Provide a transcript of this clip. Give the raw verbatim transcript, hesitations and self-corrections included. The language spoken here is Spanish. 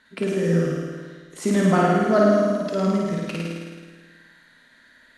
que alrededor. Sin embargo, igual no, no te voy a mentir que